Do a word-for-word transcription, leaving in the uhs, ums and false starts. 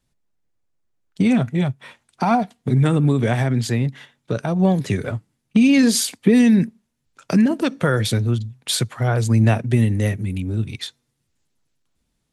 Yeah, yeah. I Another movie I haven't seen, but I want to though. He's been another person who's surprisingly not been in that many movies.